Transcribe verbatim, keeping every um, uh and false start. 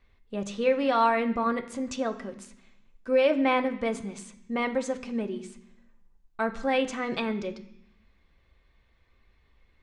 Yet here we are in bonnets and tailcoats, grave men of business, members of committees, our playtime ended.